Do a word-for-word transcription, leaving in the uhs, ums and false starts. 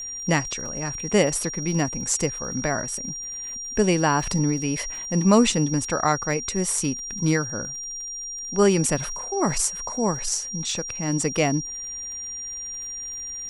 Naturally, after this, there could be nothing stiff or embarrassing. Billy laughed in relief and motioned Mister Arkwright to a seat near her. William said, "Of course, of course," and shook hands again.